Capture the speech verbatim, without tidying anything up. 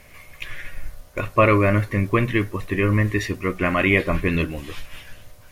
Kasparov ganó este encuentro y posteriormente se proclamaría campeón del mundo.